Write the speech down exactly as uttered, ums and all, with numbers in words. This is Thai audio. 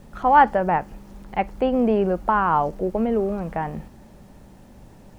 เขาอาจจะแบบ acting ดีหรือเปล่ากูก็ไม่รู้เหมือนกัน